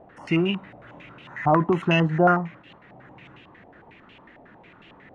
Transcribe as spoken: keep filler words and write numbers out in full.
See how to flash the